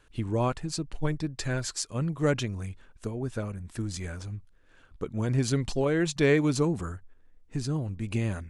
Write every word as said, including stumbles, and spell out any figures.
He wrought his appointed tasks ungrudgingly, though without enthusiasm. But when his employer's day was over, his own began.